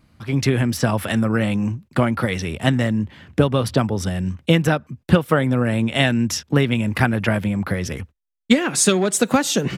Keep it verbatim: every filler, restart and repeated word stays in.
talking to himself in the ring, going crazy. And then Bilbo stumbles in, ends up pilfering the ring and leaving and kind of driving him crazy. Yeah, so what's the question?